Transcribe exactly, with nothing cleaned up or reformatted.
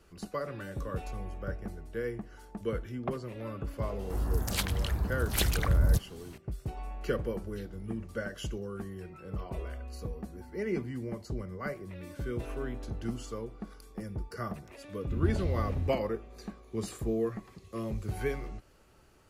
Spider-Man cartoons back in the day, but he wasn't one of the followers of characters that I actually kept up with and knew the backstory and, and all that. So if any of you want to enlighten me, feel free to do so in the comments. But the reason why I bought it was for um, the Venom.